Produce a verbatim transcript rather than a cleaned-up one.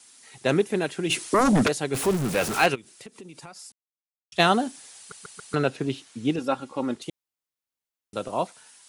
damit wir natürlich oben besser gefunden werden. Also tippt in die Tasten Sterne, kann dann natürlich jede Sache kommentieren da drauf.